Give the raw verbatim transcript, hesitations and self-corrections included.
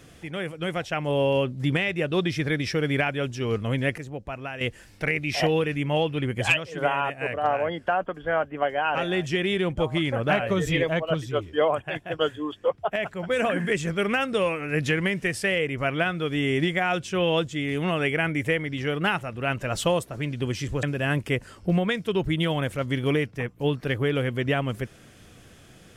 Noi, noi facciamo di media dodici tredici ore di radio al giorno, quindi non è che si può parlare tredici eh. ore di moduli, perché sennò eh, ci esatto, viene, bravo, ecco, ogni tanto bisogna divagare, alleggerire un pochino, no, dai, è così, è così. Mi sembra giusto. Ecco, però invece tornando leggermente seri, parlando di, di calcio, oggi uno dei grandi temi di giornata durante la sosta, quindi dove ci può prendere anche un momento d'opinione, fra virgolette, oltre quello che vediamo effettivamente